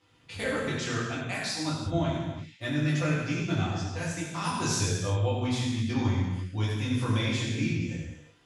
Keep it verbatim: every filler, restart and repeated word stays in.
caricature an excellent point, and then they try to demonize it. That's the opposite of what we should be doing with information media.